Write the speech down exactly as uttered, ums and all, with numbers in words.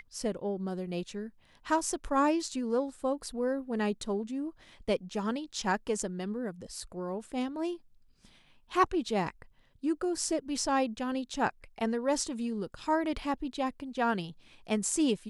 said Old Mother Nature. "How surprised you little folks were when I told you that Johnny Chuck is a member of the Squirrel family. Happy Jack, you go sit beside Johnny Chuck, and the rest of you look hard at Happy Jack and Johnny and see if